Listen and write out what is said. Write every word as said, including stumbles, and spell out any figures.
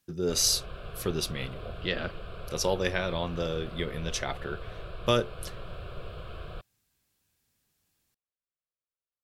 this for this manual. Yeah, that's all they had on the you know in the chapter, but